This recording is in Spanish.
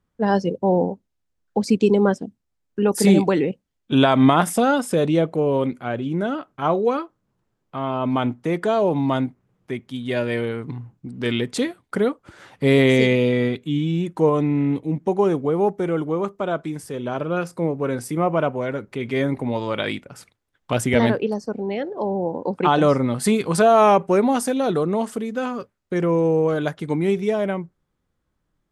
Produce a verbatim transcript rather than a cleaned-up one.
las hacen, o, o si tiene masa, lo que las Sí, envuelve. la masa se haría con harina, agua, ah, manteca o mantequilla de, de leche, creo. Sí. Eh, y con un poco de huevo, pero el huevo es para pincelarlas como por encima para poder que queden como doraditas. Claro, Básicamente ¿y las hornean o, o al fritas? horno. Sí, o sea, podemos hacerlas al horno fritas, pero las que comí hoy día eran